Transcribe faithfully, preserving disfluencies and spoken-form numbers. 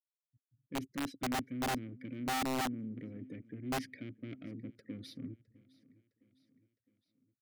Estas ubicada la granda nombro de grizkapa albatroso.